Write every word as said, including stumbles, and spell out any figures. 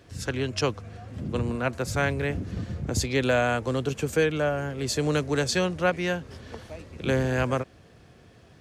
Salió en shock, con harta sangre, así que la, con otro chofer la, le hicimos una curación rápida, le amarramos.